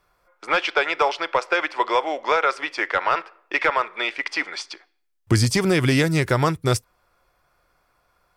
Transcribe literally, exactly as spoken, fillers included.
Значит, они должны поставить во главу угла развитие команд и командной эффективности. Позитивное влияние команд на